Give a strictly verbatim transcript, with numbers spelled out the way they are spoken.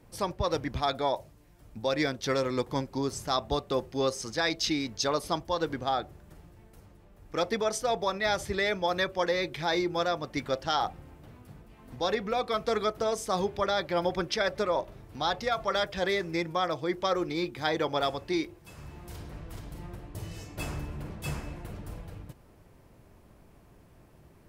संपद विभाग बरी अंचल लोकंकु साबत पुओ सजाइछि जल संपद विभाग। प्रतिवर्ष बन्या आसिले मने पड़े घाई मरामती कथा। बरी ब्लॉक अंतर्गत साहुपड़ा ग्राम पंचायतर माटियापड़ा ठारे निर्माण होई पारुनी घाईर मरामती।